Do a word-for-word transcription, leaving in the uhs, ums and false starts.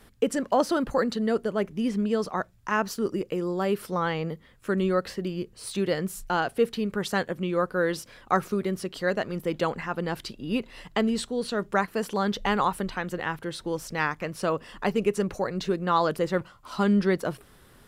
It's also important to note that like these meals are absolutely a lifeline for New York City students. Uh, fifteen percent of New Yorkers are food insecure. That means they don't have enough to eat. And these schools serve breakfast, lunch, and oftentimes an after-school snack. And so I think it's important to acknowledge they serve hundreds of